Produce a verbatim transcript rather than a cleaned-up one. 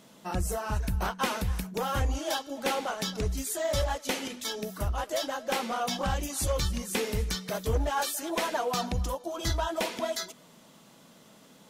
aza aa gwani akugamba tekiseera kirituuka ate nagamba mbwali sofize Katonda si mwana wa muto kulimba n'okwejja